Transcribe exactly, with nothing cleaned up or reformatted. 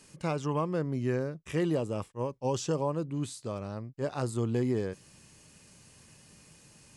تجربه‌ام بهم میگه خیلی از افراد عاشقانه دوست دارن که عضله